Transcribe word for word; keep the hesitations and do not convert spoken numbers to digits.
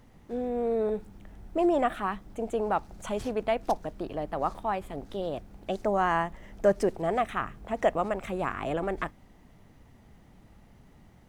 อืมไม่มีนะคะจริงๆแบบใช้ชีวิตได้ปกติเลยแต่ว่าคอยสังเกตไอ้ตัวตัวจุดนั้นนะคะถ้าเกิดว่ามันขยายแล้วมันอัก